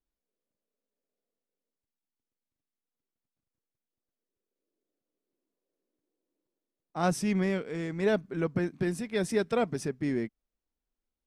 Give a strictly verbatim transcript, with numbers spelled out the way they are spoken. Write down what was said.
Ah, sí, medio, eh, mira, lo pe- pensé que hacía trap ese pibe.